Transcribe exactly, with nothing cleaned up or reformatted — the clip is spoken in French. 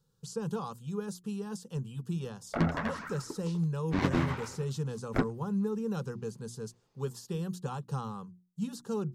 Sent off U S P S and U P S. Make the same no-brainer decision as over one million other businesses with Stamps dot com. Use code